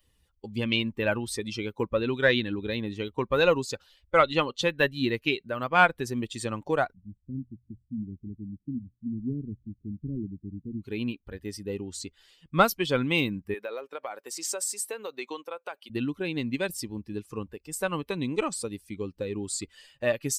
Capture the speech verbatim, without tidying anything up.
ovviamente la Russia dice che è colpa dell'Ucraina e l'Ucraina dice che è colpa della Russia, però diciamo c'è da dire che da una parte sembra ci siano ancora distanze eccessive sulle condizioni di fine guerra e sul controllo dei territori ucraini pretesi dai russi, ma specialmente dall'altra parte si sta assistendo a dei contrattacchi dell'Ucraina in diversi punti del fronte che stanno mettendo in grossa difficoltà i russi, eh, che